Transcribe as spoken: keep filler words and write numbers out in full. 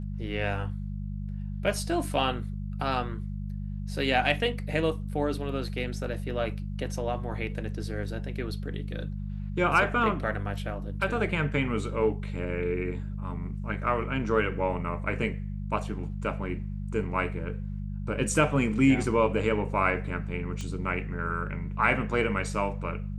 Yeah, but still fun. Um, so yeah, I think Halo four is one of those games that I feel like gets a lot more hate than it deserves. I think it was pretty good. Yeah, it's I a found big part of my childhood I too. thought the campaign was okay. Um, like I, I enjoyed it well enough. I think lots of people definitely didn't like it, but it's definitely leagues Yeah. above the Halo five campaign, which is a nightmare. And I haven't played it myself, but